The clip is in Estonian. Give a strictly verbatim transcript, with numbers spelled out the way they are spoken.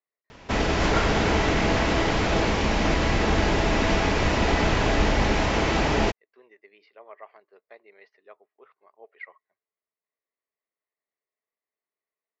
ja tundide viisi laval rahvandatud bändimeestel jagub võhma hoopis rohkem.